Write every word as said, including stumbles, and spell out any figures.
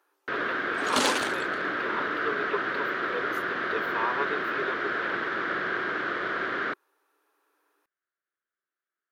Achte jedoch darauf begrenzt, damit der Fahrer den Fehler bemerkt.